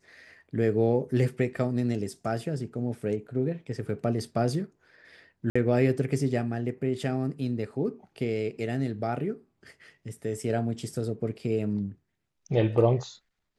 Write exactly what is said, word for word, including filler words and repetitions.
Luego Leprechaun en el espacio, así como Freddy Krueger, que se fue para el espacio. Luego hay otro que se llama Leprechaun in the Hood, que era en el barrio. Este sí era muy chistoso porque mm, En el Bronx.